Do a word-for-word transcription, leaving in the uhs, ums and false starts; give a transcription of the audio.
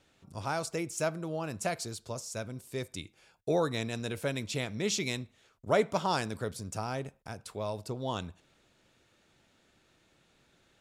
Ohio State seven to one and Texas plus seven fifty. Oregon and the defending champ Michigan right behind the Crimson Tide at twelve to one.